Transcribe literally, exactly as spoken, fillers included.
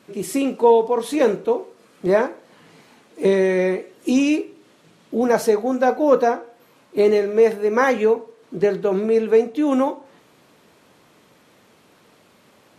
veinticinco por ciento, ¿ya? Eh, y una segunda cuota en el mes de mayo del dos mil veintiuno